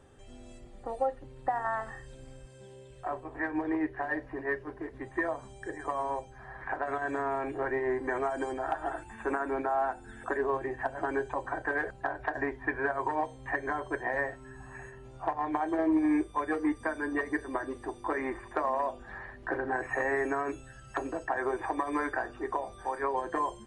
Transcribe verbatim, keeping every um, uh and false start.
보고 싶다. 아버지 어머니 잘 지내고 계시죠? 그리고 사랑하는 우리 명아 누나, 순아 누나, 그리고 우리 사랑하는 조카들 잘 있으리라고 생각을 해. 어, 많은 어려움이 있다는 얘기도 많이 듣고 있어. 그러나 새해에는 좀 더 밝은 소망을 가지고 어려워도